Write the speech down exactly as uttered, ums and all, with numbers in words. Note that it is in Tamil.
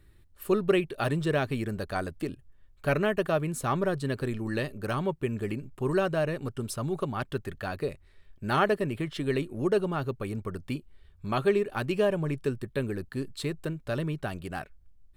ஃபுல்பிரைட் அறிஞராக இருந்த காலத்தில், கர்நாடகாவின் சாம்ராஜ்நகரில் உள்ள கிராமப் பெண்களின் பொருளாதார மற்றும் சமூக மாற்றத்திற்காக நாடக நிகழ்ச்சிகளை ஊடகமாகப் பயன்படுத்தி மகளிர் அதிகாரமளித்தல் திட்டங்களுக்கு சேத்தன் தலைமை தாங்கினார்.